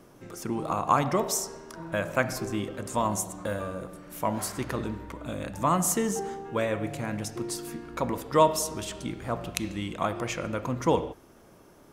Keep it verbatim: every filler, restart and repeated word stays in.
Through uh, eye drops, uh, thanks to the advanced uh, pharmaceutical uh, advances, where we can just put a couple of drops which keep, help to keep the eye pressure under control.